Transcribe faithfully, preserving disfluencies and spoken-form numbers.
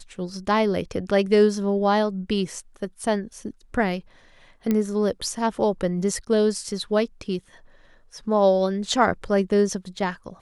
nostrils dilated like those of a wild beast that scents its prey, and his lips, half open, disclosed his white teeth, small and sharp like those of a jackal.